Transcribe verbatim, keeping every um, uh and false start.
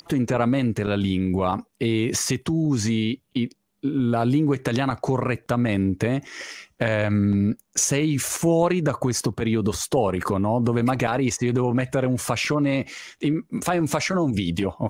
interamente la lingua, e se tu usi il, la lingua italiana correttamente ehm, sei fuori da questo periodo storico, no? Dove magari se io devo mettere un fascione, fai un fascione a un video, ok?